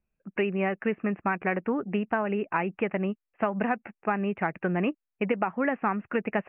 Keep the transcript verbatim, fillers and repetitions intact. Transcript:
premier Chris mince మాట్లాడుతూ దీపావళి ఐక్యతని, సౌభ్రాతృత్వాన్ని చాటుతుందని, ఇది బహుళ సాంస్కృతిక